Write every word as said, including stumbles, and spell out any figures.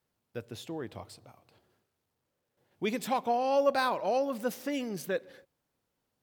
that the story talks about. We can talk all about all of the things that